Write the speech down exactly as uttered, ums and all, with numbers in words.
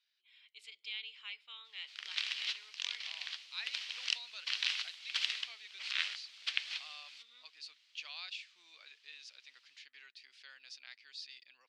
Is it Danny Haifong at Blackie Panda Report? Uh, I don't follow him, but I think he's probably a good source. Um, mm-hmm. Okay, so Josh, who is, I think, a contributor to Fairness and Accuracy in Report.